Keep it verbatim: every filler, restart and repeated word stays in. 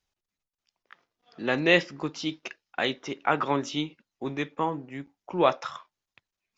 La nef gothique a été agrandie aux dépens du cloître.